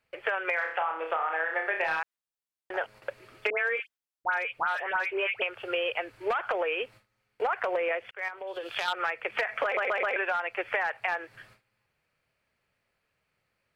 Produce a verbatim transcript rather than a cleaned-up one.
its own marathon was on. I remember that. And very, I, uh, an idea came to me, and luckily, luckily, I scrambled and found my cassette player, played it on a cassette, and